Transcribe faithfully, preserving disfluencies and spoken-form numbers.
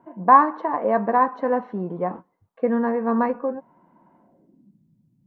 Bacia e abbraccia la figlia, che non aveva mai conosciuto.